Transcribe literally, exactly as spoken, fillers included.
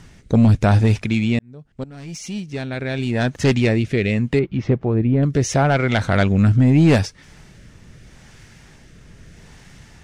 como estás describiendo, bueno, ahí sí ya la realidad sería diferente y se podría empezar a relajar algunas medidas.